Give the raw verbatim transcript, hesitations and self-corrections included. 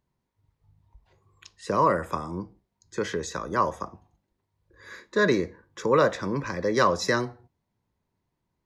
小耳房就是小药房，这里除了成排的药箱，